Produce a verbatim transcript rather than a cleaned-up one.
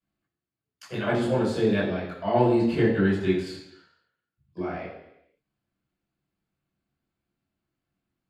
And I just want to say that like all these characteristics, like